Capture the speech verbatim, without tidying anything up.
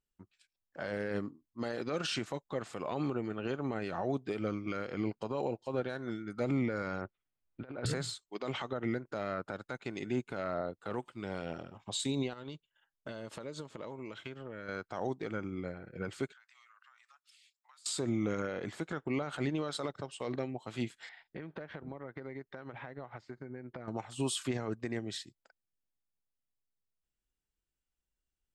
آه، ما يقدرش يفكر في الأمر من غير ما يعود إلى ال- إلى القضاء والقدر، يعني لأن ده ال- ده الأساس، وده الحجر اللي أنت ترتكن إليه ك- كركن حصين يعني. آه، فلازم في الأول والأخير آه، تعود إلى ال- إلى الفكرة دي وإلى الرأي ده. بس ال- الفكرة كلها، خليني بقى أسألك طب سؤال دمه خفيف: إمتى آخر مرة كده جيت تعمل حاجة وحسيت إن أنت محظوظ فيها والدنيا مشيت؟